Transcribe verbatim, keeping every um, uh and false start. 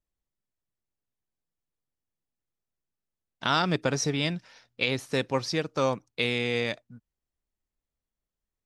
Ah, me parece bien. Este, por cierto, eh,